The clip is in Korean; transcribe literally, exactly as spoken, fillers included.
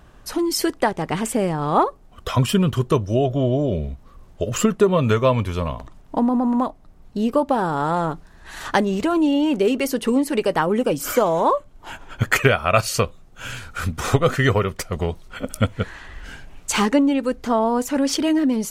손수 따다가 하세요. 당신은 뒀다 뭐하고. 없을 때만 내가 하면 되잖아. 어머머머머, 이거 봐. 아니 이러니 내 입에서 좋은 소리가 나올 리가 있어? 그래, 알았어. 뭐가 그게 어렵다고. 작은 일부터 서로 실행하면서